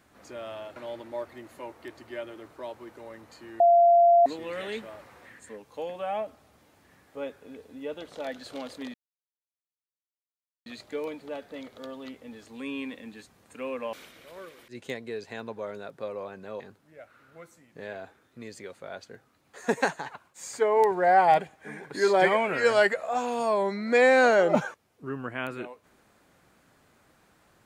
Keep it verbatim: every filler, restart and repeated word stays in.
Uh, when all the marketing folk get together, they're probably going to... A little early, it's a little cold out, but the other side just wants me to just go into that thing early and just lean and just throw it off. He can't get his handlebar in that puddle, I know. Yeah, wussy. Yeah, he needs to go faster. So rad. You're Stoner. like, you're like, oh man. Rumor has it